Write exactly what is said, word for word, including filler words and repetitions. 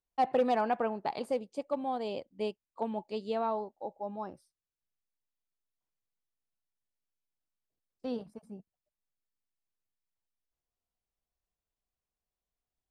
Ah, primero, una pregunta. ¿El ceviche como de, de como que lleva o, o cómo es? Sí, sí, sí.